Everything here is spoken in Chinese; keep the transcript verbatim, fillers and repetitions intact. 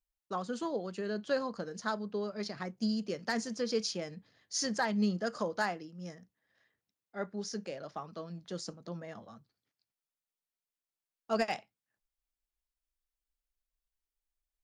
老实说，我觉得最后可能差不多，而且还低一点，但是这些钱是在你的口袋里面，而不是给了房东你就什么都没有了。 OK，